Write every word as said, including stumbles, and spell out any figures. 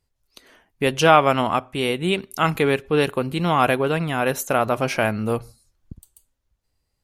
Viaggiavano a piedi anche per poter continuare a guadagnare strada facendo.